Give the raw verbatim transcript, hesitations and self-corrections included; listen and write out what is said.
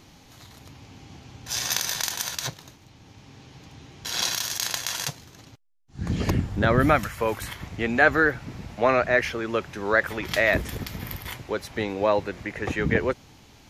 Now remember folks, you never want to actually look directly at what's being welded because you'll get what